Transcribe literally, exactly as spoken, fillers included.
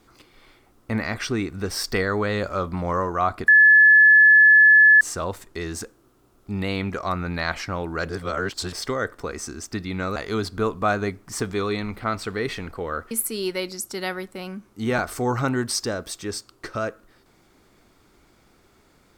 And actually, the stairway of Morro Rock itself is named on the National Register of Historic Places. Did you know that? It was built by the Civilian Conservation Corps. You see, they just did everything. Yeah, four hundred steps just cut